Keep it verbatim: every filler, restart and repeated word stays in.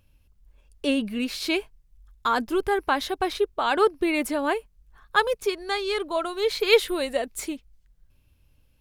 এই গ্রীষ্মে আর্দ্রতার পাশাপাশি পারদ বেড়ে যাওয়ায় আমি চেন্নাইয়ের গরমে শেষ হয়ে যাচ্ছি।